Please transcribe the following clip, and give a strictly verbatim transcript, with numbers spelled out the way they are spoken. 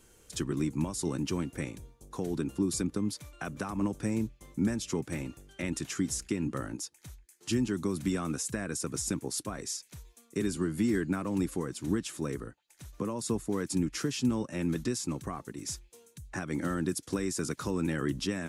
To relieve muscle and joint pain, cold and flu symptoms, abdominal pain, menstrual pain, and to treat skin burns. Ginger goes beyond the status of a simple spice. It is revered not only for its rich flavor, but also for its nutritional and medicinal properties. Having earned its place as a culinary gem